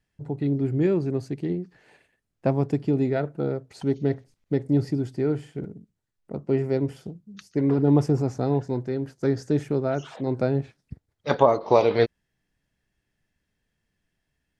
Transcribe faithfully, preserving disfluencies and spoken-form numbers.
um pouquinho dos meus e não sei o quê. Estava-te aqui a ligar para perceber como é que, como é que tinham sido os teus, eh, para depois vermos se, se temos a mesma sensação, se não temos, se tens, se tens saudades, se não tens. Epá, claramente